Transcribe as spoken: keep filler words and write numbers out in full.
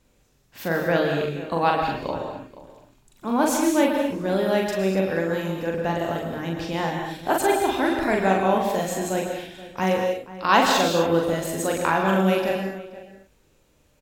for really a lot of people. Unless you like really like to wake up early and go to bed at like nine p.m. That's like the hard part about all of this is like I I've struggled with this is like I want to wake up